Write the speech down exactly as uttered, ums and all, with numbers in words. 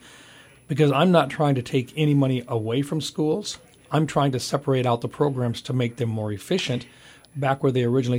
because I'm not trying to take any money away from schools. I'm trying to separate out the programs to make them more efficient back where they originally